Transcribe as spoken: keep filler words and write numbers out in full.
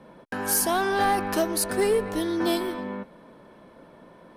Sunlight comes creeping in.